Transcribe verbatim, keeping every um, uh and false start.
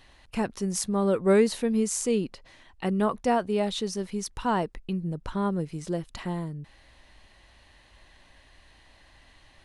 Captain Smollett rose from his seat and knocked out the ashes of his pipe in the palm of his left hand.